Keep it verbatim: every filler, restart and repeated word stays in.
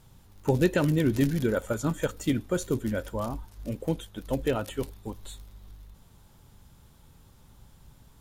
Pour déterminer le début de la phase infertile post-ovulatoire, on compte de température haute.